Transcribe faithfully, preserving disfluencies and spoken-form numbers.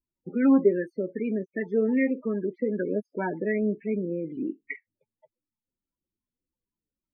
Conclude la sua prima stagione riconducendo la squadra in Premier League.